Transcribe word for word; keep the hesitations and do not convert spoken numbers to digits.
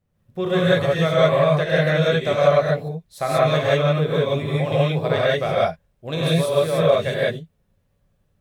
ପୂର୍ବେ ଘଟିଥିବା ଗଣହତ୍ୟାକାଣ୍ଡରେ ପିତାମାତାଙ୍କୁ, ସାନ ଭାଇମାନଙ୍କୁ ଏବଂ ଭଉଣୀଙ୍କୁ ହରାଇବା ଉଣେଇଶ ବର୍ଷର ଅଧିକାରୀ